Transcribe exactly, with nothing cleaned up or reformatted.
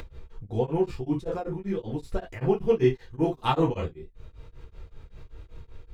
গণ শৌচাগারগুলির অবস্থা এমন হলে রোগ আরো বাড়বে।